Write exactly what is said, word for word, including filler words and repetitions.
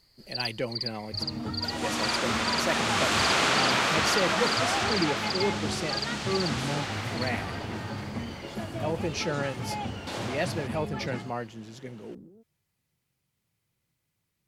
and I don't, and I'll explain, I guess I'll explain in a second, but um, had said, look, this is going to be a four percent per month drag. Health insurance, the estimated health insurance margins is going to go